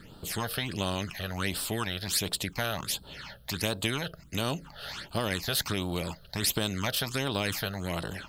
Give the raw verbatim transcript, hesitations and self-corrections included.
four feet long and weigh forty to sixty pounds. Did that do it? No? All right, this clue will. They spend much of their life in water.